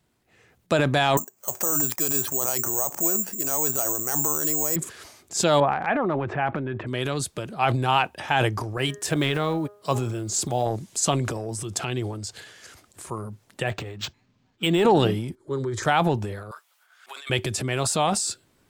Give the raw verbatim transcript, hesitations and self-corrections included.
but about a third as good as what I grew up with, you know, as I remember anyway. So I don't know what's happened in tomatoes, but I've not had a great tomato other than small sun gulls, the tiny ones, for decades. In Italy, when we traveled there, when they make a tomato sauce,